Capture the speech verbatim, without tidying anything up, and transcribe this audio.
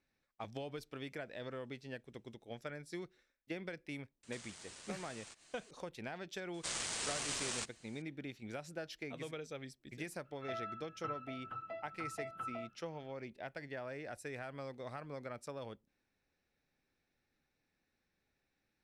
a vôbec prvýkrát ever robíte nejakú takúto konferenciu, deň predtým nepíte. Normálne, choďte na večeru, spravte si jeden pekný mini briefing v zasedačke, kde, dobre sa vyspíte. Kde sa povie, že kto čo robí, akej sekcii, čo hovoriť a tak ďalej a celý harmonogram celého